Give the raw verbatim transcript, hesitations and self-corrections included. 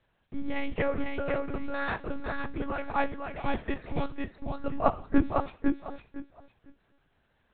Yeah, go to go to that, and that, like I like I this one, this one, the last, this one, this one, this one.